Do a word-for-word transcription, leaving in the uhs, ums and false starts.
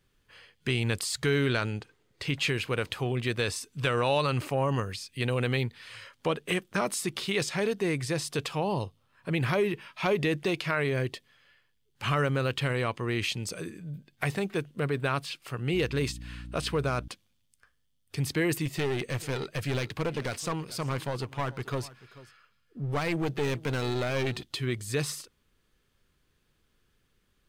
been at school, and teachers would have told you this, they're all informers, you know what I mean? But if that's the case, how did they exist at all? I mean, how how did they carry out paramilitary operations? I think that maybe that's, for me at least, that's where that conspiracy theory, if it, if you like to put it like that, some, somehow falls apart, because why would they have been allowed to exist